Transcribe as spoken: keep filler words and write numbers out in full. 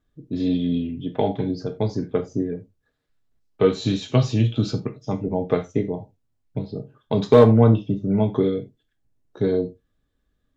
J'ai j'ai pas entendu ça. Je pense que c'est passé. euh, bah, c'est- je pense que c'est juste tout simple- simplement passé, quoi. Je pense, euh, en tout cas, moins difficilement que, que